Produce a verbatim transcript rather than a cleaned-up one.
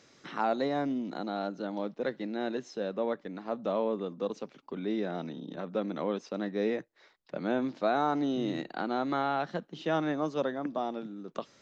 حاليا انا زي ما قلت لك ان انا لسه يا دوبك ان هبدا اول الدراسه في الكليه، يعني هبدا من اول السنه الجايه. تمام، فيعني مم. انا ما خدتش يعني نظره جامده عن التخصص